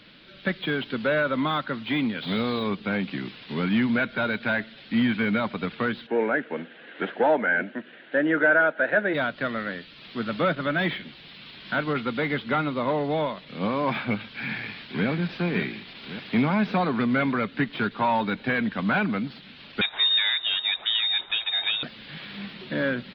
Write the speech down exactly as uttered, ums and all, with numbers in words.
Pictures to bear the mark of genius. Oh, thank you. Well, you met that attack easily enough with the first full-length one. The Squaw Man. Then you got out the heavy artillery with the Birth of a Nation. That was the biggest gun of the whole war. Oh, well to say. You know, I sort of remember a picture called The Ten Commandments. Yes.